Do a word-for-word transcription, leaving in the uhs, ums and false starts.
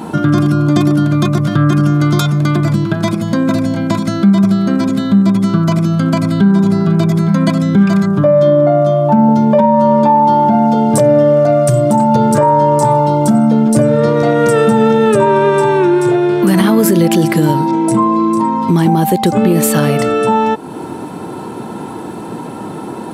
When I was a little girl, my mother took me aside